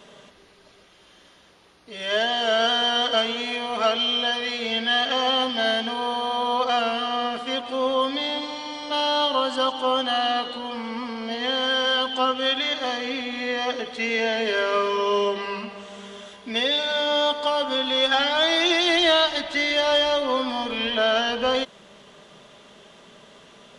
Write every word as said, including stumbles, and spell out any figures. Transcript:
يا أيها الذين آمنوا أنفقوا مما رزقناكم من قبل أن يأتي يوم من قبل أن يأتي يوم لا بيع